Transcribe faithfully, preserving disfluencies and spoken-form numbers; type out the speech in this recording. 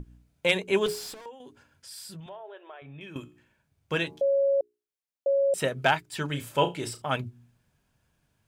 And it was so small and minute, but it set back to refocus on